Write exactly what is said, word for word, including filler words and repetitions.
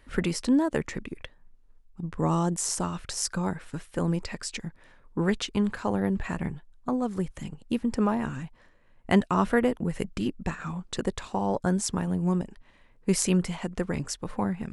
produced another tribute, a broad, soft scarf of filmy texture, rich in color and pattern, a lovely thing, even to my eye, and offered it with a deep bow to the tall, unsmiling woman, who seemed to head the ranks before him.